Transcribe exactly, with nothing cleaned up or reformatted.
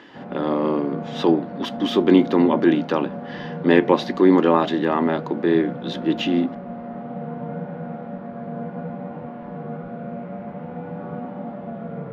jsou uspůsobený k tomu, aby lítali. My plastikoví modeláři děláme jakoby z větší